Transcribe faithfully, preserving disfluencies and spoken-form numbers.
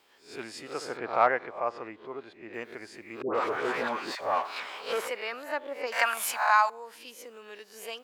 Solicita à secretária que faça a leitura do expediente recebido da prefeita municipal. Recebemos da prefeita municipal o ofício número duzentos